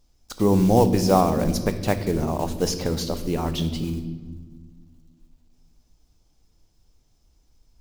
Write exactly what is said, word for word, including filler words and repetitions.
grow more bizarre and spectacular off this coast of the Argentine.